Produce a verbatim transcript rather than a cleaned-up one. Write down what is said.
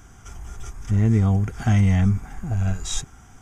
There, the old A M uh,